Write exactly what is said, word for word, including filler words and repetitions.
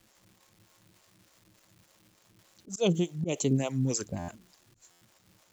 зажигательная музыка